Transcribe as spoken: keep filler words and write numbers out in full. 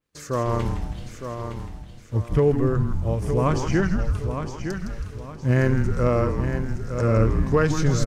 from from October of last year, last year, and uh, and uh, questions